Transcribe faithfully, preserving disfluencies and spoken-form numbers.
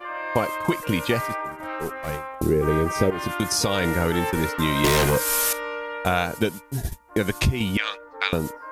quite quickly jettisoned, I thought, really. And so it's a good sign going into this new year that, uh, that you know, the key young talent